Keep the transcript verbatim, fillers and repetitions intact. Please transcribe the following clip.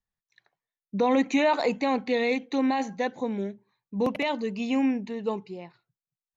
Dans le chœur était enterré Thomas d'Apremont, beau-père de Guillaume de Dampierre.